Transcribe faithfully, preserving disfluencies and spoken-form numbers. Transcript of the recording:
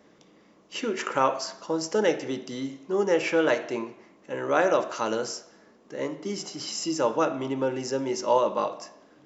huge crowds constant activity no natural lighting and a riot of colours the antithesis of what minimalism is all about